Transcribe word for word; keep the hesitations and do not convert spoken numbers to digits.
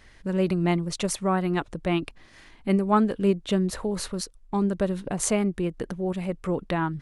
The leading man was just riding up the bank, and the one that led Jim's horse was on the bit of a sandbed that the water had brought down.